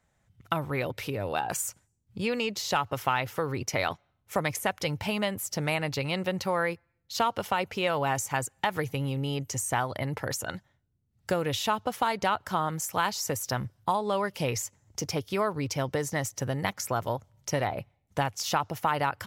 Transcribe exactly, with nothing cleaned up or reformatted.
A real P O S. You need Shopify for retail. From accepting payments to managing inventory, Shopify P O S has everything you need to sell in person. Go to shopify.com slash system, all lowercase, to take your retail business to the next level today. That's shopify.com